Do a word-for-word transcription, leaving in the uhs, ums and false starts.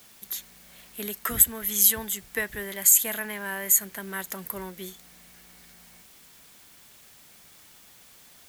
et les cosmovisions du peuple de la Sierra Nevada de Santa Marta en Colombie.